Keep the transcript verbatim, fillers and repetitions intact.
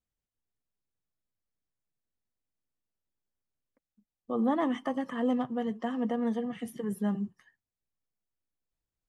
والله انا محتاجه اتعلم اقبل الدعم ده من غير ما احس بالذنب.